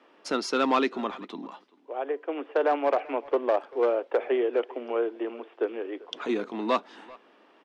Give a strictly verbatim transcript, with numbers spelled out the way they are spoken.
السلام عليكم ورحمة الله. وعليكم السلام ورحمة الله، وتحية لكم ولمستمعيكم. حياكم الله.